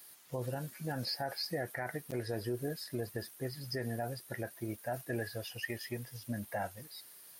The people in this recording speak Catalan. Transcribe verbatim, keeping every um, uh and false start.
Podran finançar-se a càrrec de les ajudes les despeses generades per l'activitat de les associacions esmentades.